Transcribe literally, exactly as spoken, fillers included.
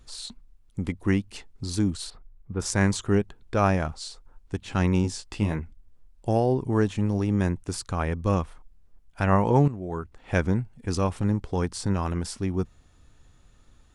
the Greek Zeus, the Sanskrit Dayas, the Chinese Tian, all originally meant the sky above, and our own word, heaven, is often employed synonymously with